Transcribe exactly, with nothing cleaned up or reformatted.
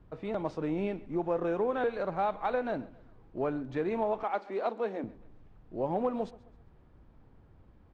فينا مصريين يبررون للإرهاب علنا، والجريمة وقعت في أرضهم وهم المسلمين.